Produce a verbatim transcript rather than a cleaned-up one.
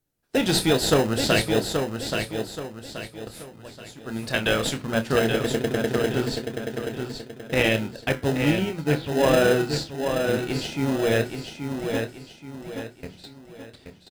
They just feel so recycled, so recycled, so recycled. Like Super Nintendo, Super Metroid, Super Metroid, and I believe this was an issue with issue with issue with.